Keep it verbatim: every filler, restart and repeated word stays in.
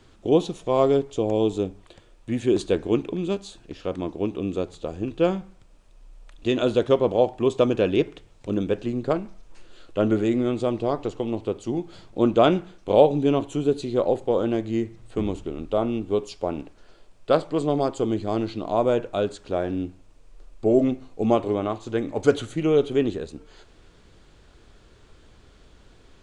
Große Frage zu Hause, wie viel ist der Grundumsatz? Ich schreibe mal Grundumsatz dahinter. Den also der Körper braucht, bloß damit er lebt und im Bett liegen kann. Dann bewegen wir uns am Tag, das kommt noch dazu. Und dann brauchen wir noch zusätzliche Aufbauenergie für Muskeln. Und dann wird es spannend. Das bloß nochmal zur mechanischen Arbeit als kleinen Bogen, um mal drüber nachzudenken, ob wir zu viel oder zu wenig essen.